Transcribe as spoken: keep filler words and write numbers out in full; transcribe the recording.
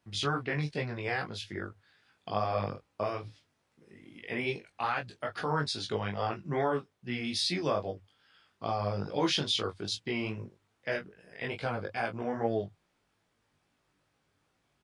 observed anything in the atmosphere uh, of any odd occurrences going on, nor the sea level, uh, ocean surface being ab- any kind of abnormal